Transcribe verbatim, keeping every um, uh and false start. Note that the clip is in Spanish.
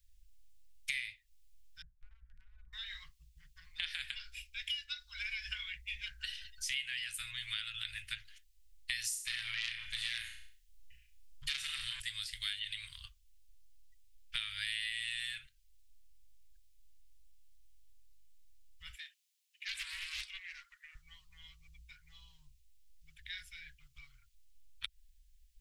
¿Qué? Es que está culero ya, güey. Sí, no, ya están muy malos, la neta. Este, a ver, ya. Ya son los últimos igual, ya ni modo. A ver. Mate, ¿qué haces otro? Mira, porque no, no, no, no, no, no te quedes ahí plantado, mira.